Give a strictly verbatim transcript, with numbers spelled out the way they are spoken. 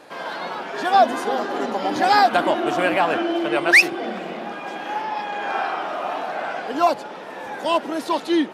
Gérald, Gérald. D'accord, mais je vais regarder. Très bien, merci. Elliot, prends après les sorties.